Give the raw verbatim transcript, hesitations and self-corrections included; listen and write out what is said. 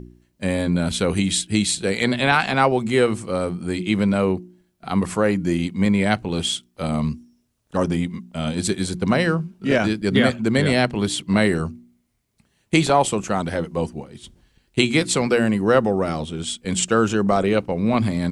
And uh, so he's he's and, and I and I will give uh, the even though I'm afraid the Minneapolis um, or the uh, is it is it the mayor? Yeah, the, the, yeah. the Minneapolis yeah. mayor. He's also trying to have it both ways. He gets on there and he rebel rouses and stirs everybody up on one hand,